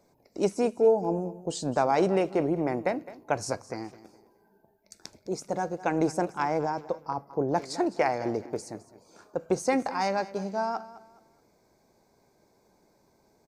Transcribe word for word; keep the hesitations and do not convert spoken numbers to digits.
इसी को हम कुछ दवाई लेके भी मेंटेन कर सकते हैं। इस तरह के कंडीशन आएगा तो आपको लक्षण क्या आएगा लेग पेशेंट, तो पेशेंट आएगा कहेगा